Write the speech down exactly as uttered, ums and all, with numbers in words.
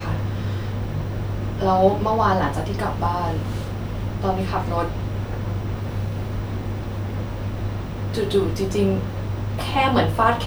แล้วเมื่อวานหลังจากที่กลับบ้านตอนที่ขับรถจู่ๆจริงๆแค่เหมือนฟาดแข